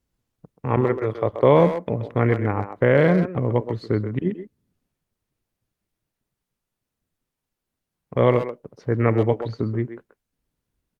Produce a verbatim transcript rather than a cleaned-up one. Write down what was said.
عمرو بن الخطاب، عثمان بن عفان، أبو بكر الصديق. غلط، سيدنا أبو بكر الصديق.